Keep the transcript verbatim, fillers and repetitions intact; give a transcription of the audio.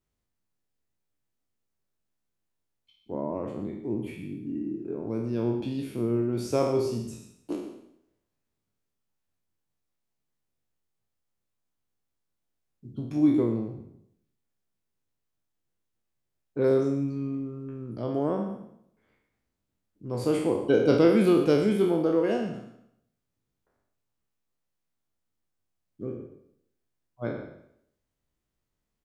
Waouh, j'en ai aucune idée. On va dire au pif, euh, le Samosite. Tout pourri comme nom. Euh, à moi? Non, ça, je crois. T'as t'as pas vu, The- t'as vu The Mandalorian? Ouais. Ouais.